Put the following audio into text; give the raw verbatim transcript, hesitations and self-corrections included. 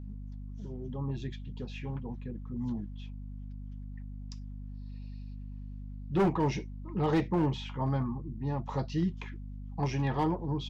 euh, dans mes explications dans quelques minutes. Donc, en, la réponse, quand même bien pratique, en général, on,